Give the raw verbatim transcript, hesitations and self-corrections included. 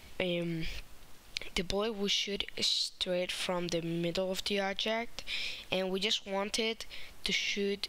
um, the bullet will shoot straight from the middle of the object, and we just want it to shoot